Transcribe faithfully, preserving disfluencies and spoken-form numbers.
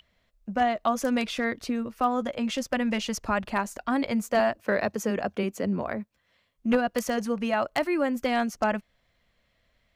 But also make sure to follow the Anxious But Ambitious podcast on Insta for episode updates and more. New episodes will be out every Wednesday on Spotify.